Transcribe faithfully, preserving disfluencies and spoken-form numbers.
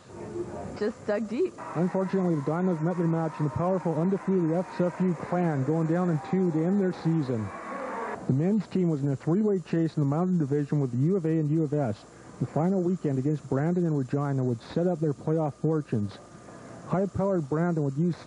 just dug deep. Unfortunately, the Dinos met their match in the powerful undefeated F S F U clan, going down in two to end their season. The men's team was in a three-way chase in the Mountain Division with the U of A and U of S. The final weekend against Brandon and Regina would set up their playoff fortunes. High-powered Brandon would use